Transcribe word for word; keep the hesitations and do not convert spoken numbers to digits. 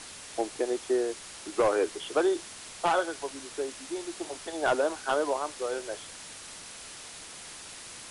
ممکنه که ظاهر بشه. ولی فرقش با ویروس‌های دیگه اینه که ممکنه این علائم همه با هم ظاهر نشه.